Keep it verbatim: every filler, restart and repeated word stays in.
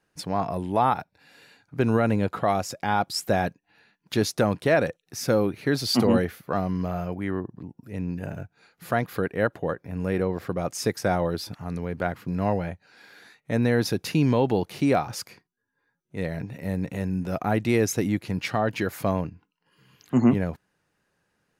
So a lot. I've been running across apps that just don't get it. So here's a story mm-hmm. from, uh, we were in uh, Frankfurt Airport and laid over for about six hours on the way back from Norway. And there's a T-Mobile kiosk there. And, and, and the idea is that you can charge your phone, mm-hmm. you know,